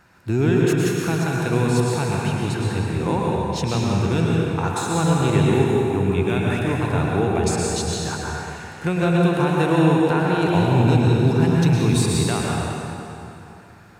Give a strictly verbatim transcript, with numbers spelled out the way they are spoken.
늘 축축한 상태로 습한 피부 상태고요. 심한 분들은 악수하는 일에도 용기가 필요하다고 말씀하십니다. 그런가 하면 또 반대로 땀이 없는 우한증도 있습니다.